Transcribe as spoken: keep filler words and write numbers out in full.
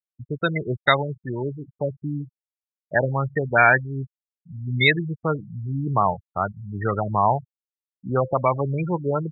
eu, também, eu ficava ansioso, só que era uma ansiedade de medo de, de ir mal, sabe? De jogar mal. E eu acabava nem jogando